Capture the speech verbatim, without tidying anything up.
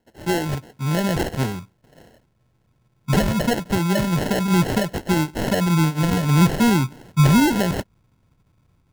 his ministry. John chapter one, seventy-six to seventy-nine, we see Jesus